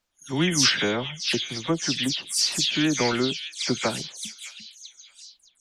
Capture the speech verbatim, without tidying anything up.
Louis Loucheur est une voie publique située dans le de Paris.